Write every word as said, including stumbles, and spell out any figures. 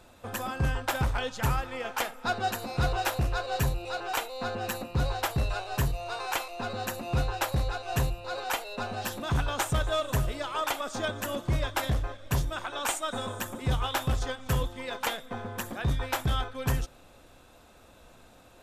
فانا ندحش عليك ابد ابد ابد ابد ابد شنوكيك اشمح للصدر يا الله شنوكيك خلي ناكل